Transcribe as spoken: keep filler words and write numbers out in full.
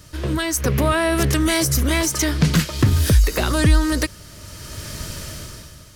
Мы с тобой в этом месте вместе. Ты говорил мне так.